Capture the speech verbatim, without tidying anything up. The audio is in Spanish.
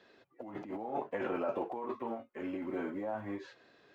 Cultivó el relato corto, el libro de viajes.